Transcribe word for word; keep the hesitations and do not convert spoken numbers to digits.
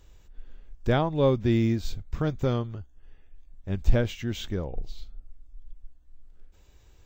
Download these, print them, and test your skills.